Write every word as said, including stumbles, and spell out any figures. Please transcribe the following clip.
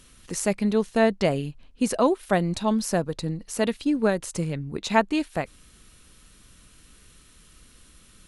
The second or third day, his old friend Tom Surbiton said a few words to him which had the effect